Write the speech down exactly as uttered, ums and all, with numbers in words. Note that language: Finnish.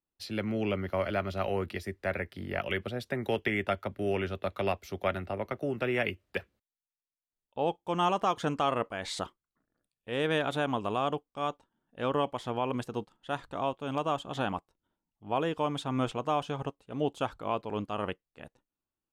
sille muulle, mikä on elämänsä oikeasti tärkeää, olipa se sitten koti, taikka puoliso, taikka lapsukainen, tai vaikka kuuntelija itse. Ootko nää latauksen tarpeessa? E V-asemalta laadukkaat, Euroopassa valmistetut sähköautojen latausasemat. Valikoimissa myös latausjohdot ja muut sähköautoilun tarvikkeet.